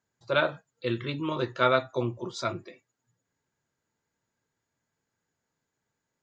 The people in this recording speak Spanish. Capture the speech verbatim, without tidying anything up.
Mostrar el ritmo de cada concursante.